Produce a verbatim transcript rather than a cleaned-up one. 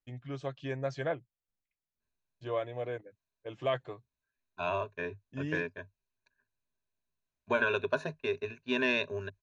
incluso aquí en Nacional, Giovanni Moreno, el flaco. Ah, ok, ok, Y ok. Bueno, lo que pasa es que él tiene un